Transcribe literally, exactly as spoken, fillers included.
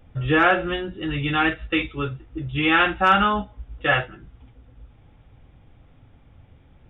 Jasmines in the United States was Giantano jasmine.